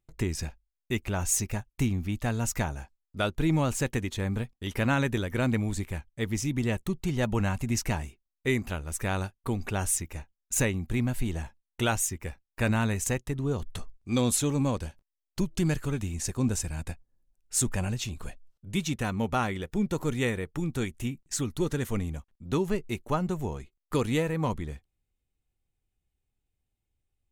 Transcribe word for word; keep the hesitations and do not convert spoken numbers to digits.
attesa e classica ti invita alla Scala. Dal primo al sette dicembre il canale della grande musica è visibile a tutti gli abbonati di Sky. Entra alla Scala con Classica. Sei in prima fila. Classica, canale settecentoventotto. Non solo moda. Tutti i mercoledì in seconda serata su Canale cinque. Digita mobile punto corriere punto it sul tuo telefonino, dove e quando vuoi. Corriere Mobile.